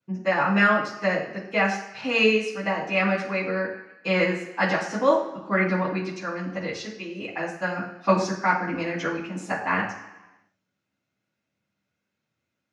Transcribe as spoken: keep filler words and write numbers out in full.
The amount that the guest pays for that damage waiver is adjustable according to what we determined that it should be. As the host or property manager, we can set that.